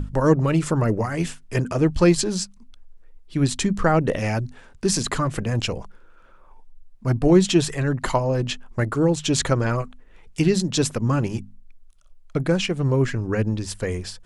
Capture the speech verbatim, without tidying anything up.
borrowed money from my wife and other places." He was too proud to add, "This is confidential. My boys just entered college. My girls just come out. It isn't just the money." A gush of emotion reddened his face.